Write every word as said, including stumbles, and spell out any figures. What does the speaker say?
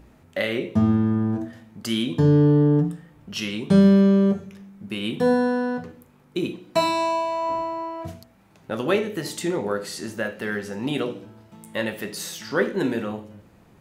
A, D, G, B, E. Now the way that this tuner works is that there is a needle, and if it's straight in the middle,